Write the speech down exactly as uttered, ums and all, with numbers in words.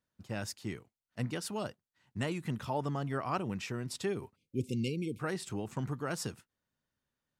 Q. And guess what? Now you can call them on your auto insurance too with the Name Your Price tool from Progressive.